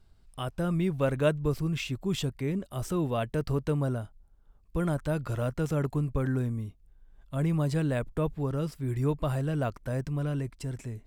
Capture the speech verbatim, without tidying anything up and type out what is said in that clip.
आता मी वर्गात बसून शिकू शकेन असं वाटत होतं मला, पण आता घरातच अडकून पडलोय मी आणि माझ्या लॅपटॉपवरच व्हिडिओ पाहायला लागतायत मला लेक्चरचे.